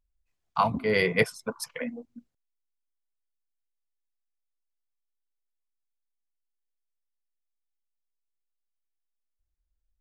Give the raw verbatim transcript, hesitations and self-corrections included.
aunque eso es lo que se cree.